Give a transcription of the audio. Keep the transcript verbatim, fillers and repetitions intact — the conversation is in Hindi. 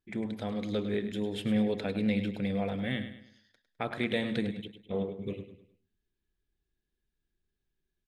एटीट्यूड था, मतलब ये जो उसमें वो था कि नहीं झुकने वाला मैं, आखिरी टाइम तक नहीं झुका वो बिल्कुल।